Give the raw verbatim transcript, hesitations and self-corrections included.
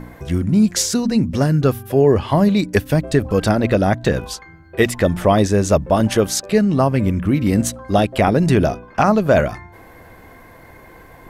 Unique soothing blend of four highly effective botanical actives. It comprises a bunch of skin-loving ingredients like calendula, aloe vera,